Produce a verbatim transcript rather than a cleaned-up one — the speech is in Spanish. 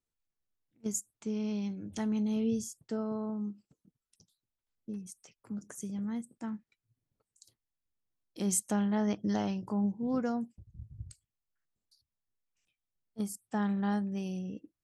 Este, también he visto, este, ¿cómo es que se llama esta? Está la de la de Conjuro. Está la de